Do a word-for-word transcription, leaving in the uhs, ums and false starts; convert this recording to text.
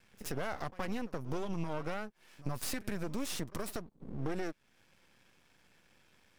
Да, оппонентов было много, но все предыдущие просто были